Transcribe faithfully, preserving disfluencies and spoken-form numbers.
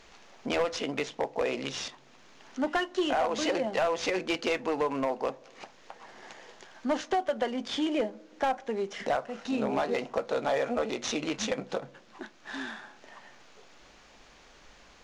не очень беспокоились. Ну какие а у всех, а у всех детей было много. Ну что-то долечили, как-то ведь. Так, какие? Ну маленько-то, наверное, лечили чем-то.